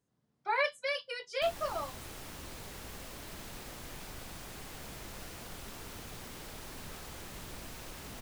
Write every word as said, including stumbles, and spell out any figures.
Birds make you jingle!